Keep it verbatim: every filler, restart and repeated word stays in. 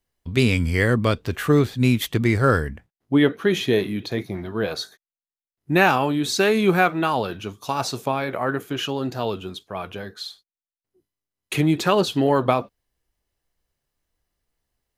being here, but the truth needs to be heard. We appreciate you taking the risk. Now, you say you have knowledge of classified artificial intelligence projects. Can you tell us more about